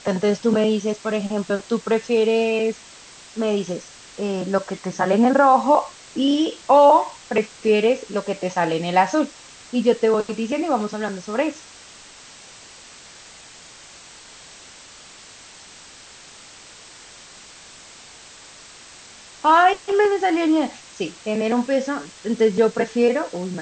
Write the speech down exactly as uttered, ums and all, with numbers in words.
Entonces tú me dices, por ejemplo, tú prefieres, me dices eh, lo que te sale en el rojo y o prefieres lo que te sale en el azul. Y yo te voy diciendo y vamos hablando sobre eso. Ay, me salió el... Sí, tener un peso, entonces yo prefiero, uy,